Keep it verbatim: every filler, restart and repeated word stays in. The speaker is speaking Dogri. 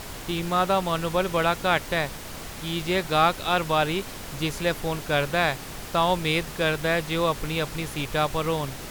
टीमा दा मनोबल बड़ा घट्ट ऐ की जे गाह्क हर बारी जिसलै फोन करदा ऐ तां ओह् मेद करदा ऐ जे ओह् अपनी-अपनी सीटा पर होन।